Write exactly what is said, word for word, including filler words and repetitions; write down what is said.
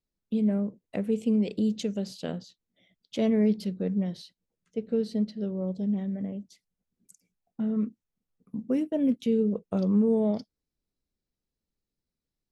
you know, everything that each of us does generates a goodness that goes into the world and emanates. Um, we're going to do a more